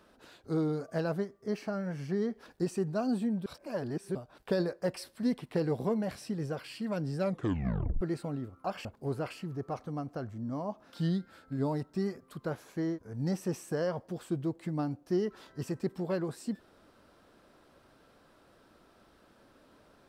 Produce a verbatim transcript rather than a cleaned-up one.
Euh, elle avait échangé, et c'est dans une de elles qu'elle explique, qu'elle remercie les archives en disant que appelait son livre aux archives départementales du Nord, qui lui ont été tout à fait nécessaires pour se documenter, et c'était pour elle aussi